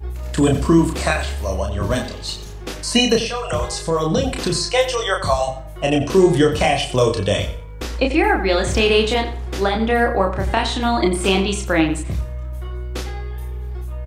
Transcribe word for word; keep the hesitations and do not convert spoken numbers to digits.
to improve cash flow on your rentals. See the show notes for a link to schedule your call and improve your cash flow today. If you're a real estate agent, lender, or professional in Sandy Springs,